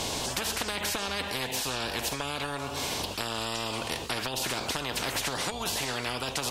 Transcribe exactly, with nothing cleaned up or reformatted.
disconnects on it. It's uh, it's modern. Um, I've also got plenty of extra hose here now. That doesn't